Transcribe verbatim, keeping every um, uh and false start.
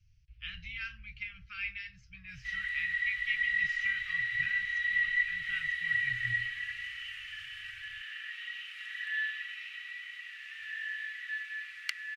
Adrian became finance minister and Kiki minister of health, sports and transportation.